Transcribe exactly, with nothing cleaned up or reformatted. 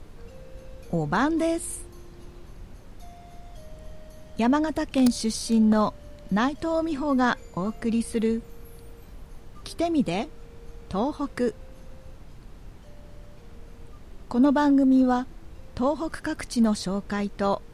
おばんです。山形県出身の内藤美穂がお送りする来てみで東北。この番組は東北各地の紹介と